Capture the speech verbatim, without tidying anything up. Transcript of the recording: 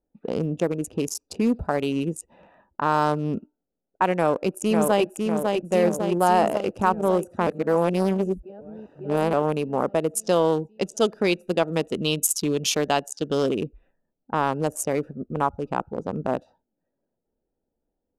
in Germany's case, two parties. Um, I don't know. It seems no, like it seems no, like there's like le- like, capital is kind of bigger when you learn I don't know anymore, but it still it still creates the government that needs to ensure that stability um, necessary for monopoly capitalism. But